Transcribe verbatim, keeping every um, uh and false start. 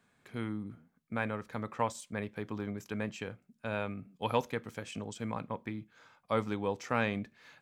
who may not have come across many people living with dementia, um, or healthcare professionals who might not be overly well trained.